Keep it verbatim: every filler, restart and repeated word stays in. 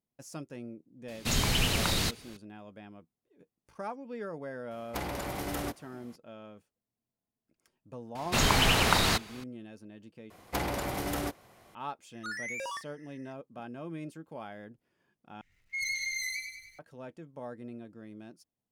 That's something that listeners in Alabama probably are aware of in terms of belonging to the union as an education option, but it's certainly no, by no means required. Uh, collective bargaining agreements